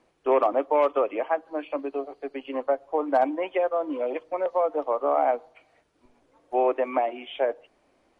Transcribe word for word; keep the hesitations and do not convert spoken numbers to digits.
دوران بارداری حتمشون به دو هفته بگیریم و کلا نگرانی‌های خانواده ها را از بعد معیشتی